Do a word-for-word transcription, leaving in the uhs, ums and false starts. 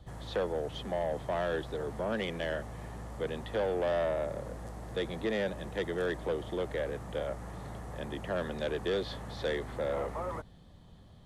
several small fires that are burning there, but until uh, they can get in and take a very close look at it uh, and determine that it is safe. Uh,